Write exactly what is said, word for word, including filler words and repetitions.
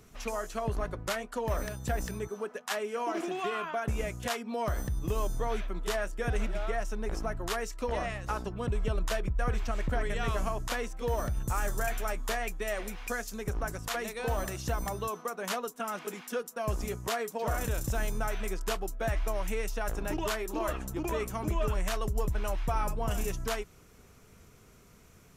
Charge hoes like a Bancor. Chase a nigga with the A R. It's a dead body at Kmart. Lil' bro, he from Gas Gutter. He be gassing niggas like a race car. Out the window yelling baby thirties, trying to crack a nigga whole face gore. Iraq like Baghdad. We press niggas like a space bar. They shot my little brother hella times, but he took those. He a brave horse. Same night niggas double back on headshots in that great lord. Your big homie doing hella whooping on five one. He a straight